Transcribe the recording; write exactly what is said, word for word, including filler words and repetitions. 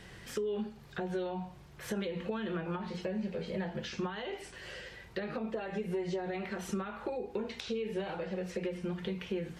So, also das haben wir in Polen immer gemacht, ich weiß nicht, ob ihr euch erinnert, mit Schmalz. Dann kommt da diese Ziarenka Smaku und Käse, aber ich habe jetzt vergessen, noch den Käse